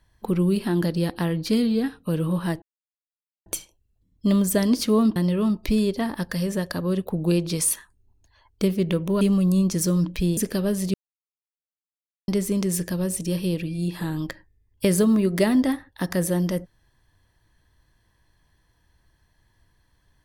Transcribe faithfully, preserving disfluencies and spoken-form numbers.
kuru w'ihanga rya Algeria oriho hati nimuzaaniki w'omuzanire omupiira akaheza akaba ori kugwegyesa David Oboa tiimu nyingi z'omupiira zikaba ziri ezindi zikaba ziri aheeru y'ihanga ezo mu Uganda akazanda